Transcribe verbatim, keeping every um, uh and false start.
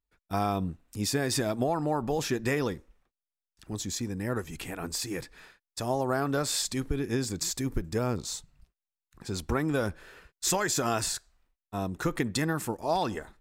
Um, he says, uh, more and more bullshit daily. Once you see the narrative, you can't unsee it. It's all around us. Stupid it is that stupid does. He says, bring the soy sauce, um, cooking dinner for all you.